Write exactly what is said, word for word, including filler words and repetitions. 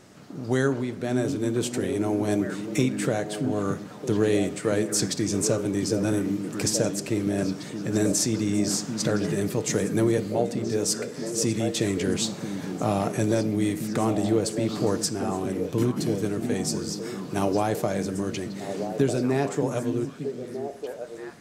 Where we've been as an industry, you know, when eight tracks were the rage, right, sixties and seventies, and then cassettes came in, and then C Ds started to infiltrate, and then we had multi-disc C D changers, uh, and then we've gone to U S B ports now, and Bluetooth interfaces, now Wi-Fi is emerging. There's a natural evolution.